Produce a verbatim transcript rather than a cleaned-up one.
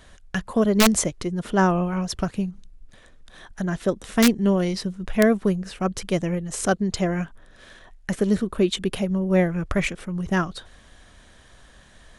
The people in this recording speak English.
I caught an insect in the flower I was plucking, and I felt the faint noise of a pair of wings rub together in a sudden terror as the little creature became aware of a pressure from without.